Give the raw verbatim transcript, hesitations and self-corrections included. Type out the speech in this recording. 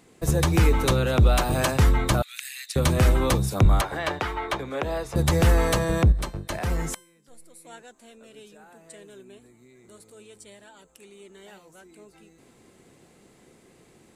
सकी तो रबा है, अब जो है वो समा है, तुम रह सके। दोस्तों स्वागत है मेरे यूट्यूब चैनल में। दोस्तों ये चेहरा आपके लिए नया होगा क्योंकि